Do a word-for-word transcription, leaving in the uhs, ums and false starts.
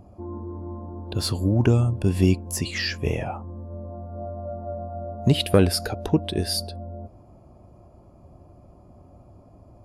Das Ruder bewegt sich schwer. Nicht, weil es kaputt ist,